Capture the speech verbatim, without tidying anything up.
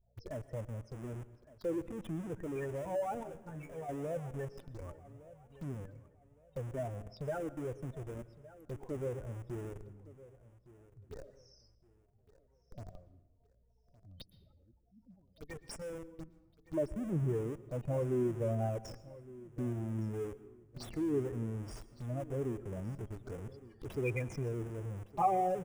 as segments of them. So in the future, you look in here and go, oh, I want to find, oh, I love this one here, and then. So that would be essentially the equivalent of doing this. Um, okay, so my people here are telling me that the stream is not loading for them, which is great, so they can't see everything. Uh,